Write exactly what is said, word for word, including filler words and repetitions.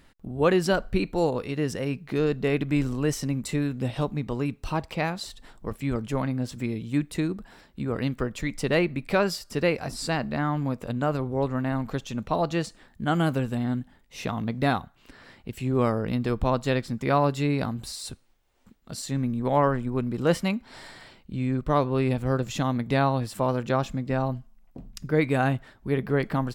What is up, people? It is a good day to be listening to the Help Me Believe podcast, or if you are joining us via YouTube, you are in for a treat today, because today I sat down with another world-renowned Christian apologist, none other than Sean McDowell. If you are into apologetics and theology, I'm su- assuming you are, you wouldn't be listening. You probably have heard of Sean McDowell, his father, Josh McDowell. Great guy. We had a great conversation